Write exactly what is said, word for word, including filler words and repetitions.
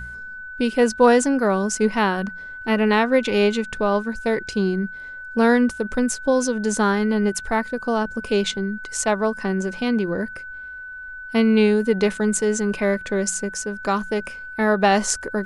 Because boys and girls who had, at an average age of twelve or thirteen, learned the principles of design and its practical application to several kinds of handiwork, and knew the differences and characteristics of Gothic, Arabesque, or